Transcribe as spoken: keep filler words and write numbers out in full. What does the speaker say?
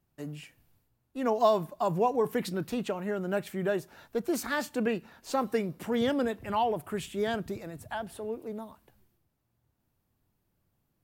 you know, of, of what we're fixing to teach on here in the next few days, that this has to be something preeminent in all of Christianity, and it's absolutely not.